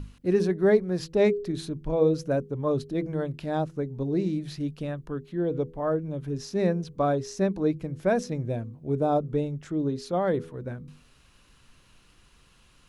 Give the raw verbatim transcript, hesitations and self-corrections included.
It is a great mistake to suppose that the most ignorant Catholic believes he can procure the pardon of his sins by simply confessing them without being truly sorry for them.